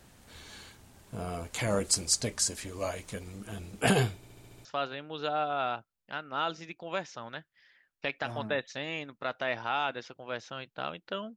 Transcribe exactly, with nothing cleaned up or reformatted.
uh, carrots and sticks, if you like, and, and fazemos a análise de conversão, né? O que é que está acontecendo para estar errado essa conversão e tal. Então,